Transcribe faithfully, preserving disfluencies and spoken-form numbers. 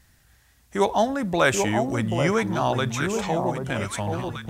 He will only bless you when you acknowledge your total dependence on Him.